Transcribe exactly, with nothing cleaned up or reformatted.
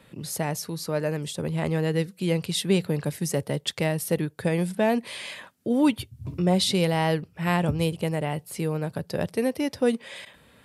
száz húsz oldal, nem is tudom, hogy hány oldal, de ilyen kis vékonyka füzetecske-szerű könyvben úgy mesél el három-négy generációnak a történetét, hogy